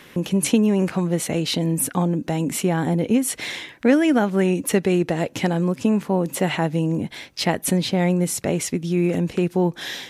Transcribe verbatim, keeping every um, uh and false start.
And continuing conversations on Banksia, and it is really lovely to be back, and I'm looking forward to having chats and sharing this space with you and people